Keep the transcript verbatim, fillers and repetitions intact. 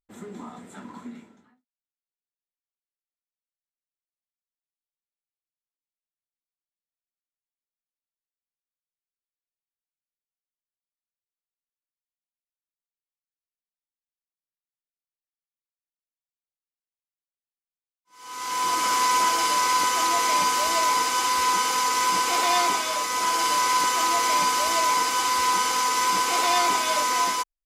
废话怎么会？